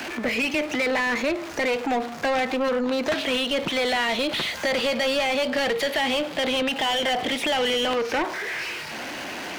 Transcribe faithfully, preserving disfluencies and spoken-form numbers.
दही घेतलेला आहे, तर एक मोठं वाटी भरून मी इथं दही घेतलेला आहे। तर हे दही आहे घरचंच आहे, तर हे मी काल रात्रीच लावलेलं होतं।